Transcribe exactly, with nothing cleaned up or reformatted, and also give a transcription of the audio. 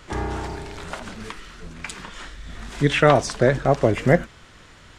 Ir šāds te apaļš, ne?